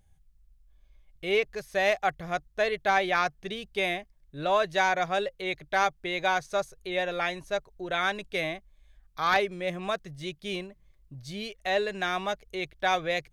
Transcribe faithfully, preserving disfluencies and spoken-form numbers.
एक सए अठहत्तरिटा यात्रीकेँ लऽ जा रहल एकटा पेगासस एयरलाइनक उड़ानकेँ आइ मेहमत जीकिन जी.एल. नामक एकटा व्यक्ति